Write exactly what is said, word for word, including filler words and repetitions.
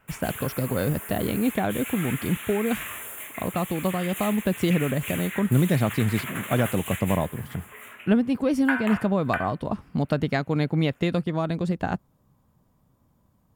sitä, että koska joku öyhettäjäjengi käy niin mun kimppuun ja alkaa tuutata jotain, mutta et siihen on ehkä niin kuin... No miten sä oot siihen siis ajatellut kautta varautunut sen? No niin kuin ei siinä oikein ehkä voi varautua, mutta ikään kuin, niin kuin miettii toki vaan niin kuin sitä, että